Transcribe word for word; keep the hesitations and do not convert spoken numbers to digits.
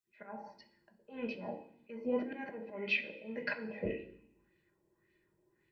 Trust of India is yet another venture in the country.